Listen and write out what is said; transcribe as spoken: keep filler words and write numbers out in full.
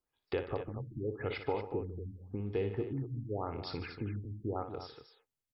Der Verband Deutscher Sportjournalisten wählte Uwe Jahn zum Spieler des Jahres.